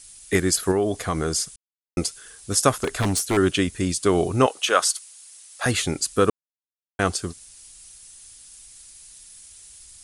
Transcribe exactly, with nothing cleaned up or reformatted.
it is for all comers. And the stuff that comes through a G P's door, not just patients, but all amount of